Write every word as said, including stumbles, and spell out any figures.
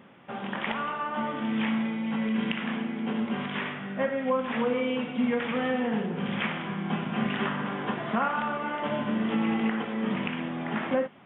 Everyone wave to your friends. Hi.